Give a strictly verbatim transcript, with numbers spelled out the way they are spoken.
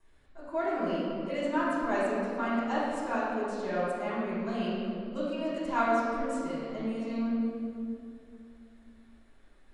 Accordingly, it is not surprising to find F. Scott Fitzgerald's Amory Blaine looking at the towers of Princeton and musing,